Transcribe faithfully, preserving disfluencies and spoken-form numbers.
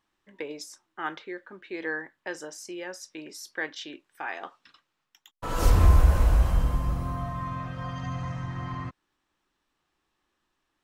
base onto your computer as a C S V spreadsheet file.